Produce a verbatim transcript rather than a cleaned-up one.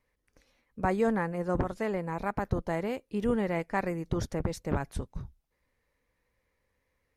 Baionan edo Bordelen harrapatuta ere Irunera ekarri dituzte beste batzuk.